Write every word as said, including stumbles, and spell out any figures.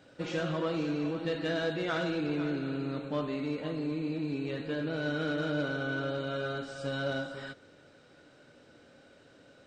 شهرين متتابعين من قبل أن يتماسا